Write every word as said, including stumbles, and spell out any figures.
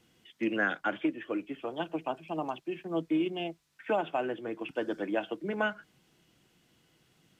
στην αρχή της σχολικής χρονιάς προσπαθούσαν να μας πείσουν ότι είναι πιο ασφαλές με είκοσι πέντε παιδιά στο τμήμα